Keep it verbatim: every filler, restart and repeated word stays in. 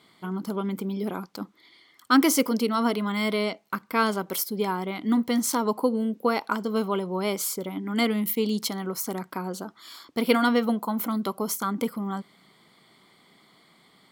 era notevolmente migliorato. Anche se continuavo a rimanere a casa per studiare, non pensavo comunque a dove volevo essere, non ero infelice nello stare a casa, perché non avevo un confronto costante con una